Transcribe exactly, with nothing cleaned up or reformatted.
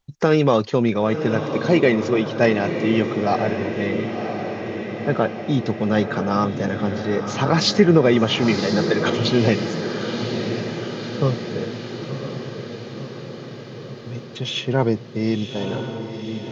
一旦今は興味が湧いてなくて、海外にすごい行きたいなっていう意欲があるので、なんかいいとこないかな、みたいな感じで、探してるのが今趣味みたいになってるかもしれないです。そうですね。めっちゃ調べて、みたいな。